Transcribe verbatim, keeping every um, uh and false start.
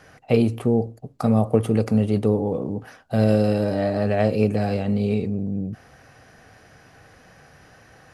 حيث كما قلت لك نجد آه، العائلة يعني